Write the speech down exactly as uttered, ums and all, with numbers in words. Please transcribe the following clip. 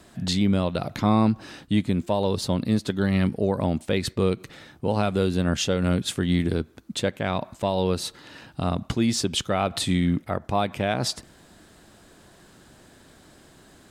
gmail dot com. You can follow us on Instagram or on Facebook. We'll have those in our show notes for you to check out, follow us. Uh, please subscribe to our podcast.